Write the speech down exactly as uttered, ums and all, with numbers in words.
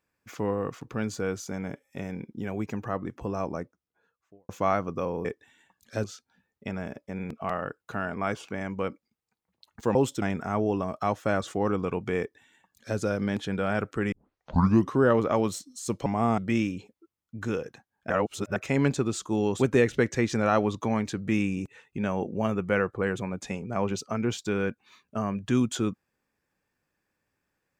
for for Princess, and and you know we can probably pull out like four or five of those as in a in our current lifespan. But for most of mine, I will uh, I'll fast forward a little bit. As I mentioned, I had a pretty pretty good career. I was I was supposed to be good. I, was, I came into the schools with the expectation that I was going to be, you know, one of the better players on the team. I was just understood um, due to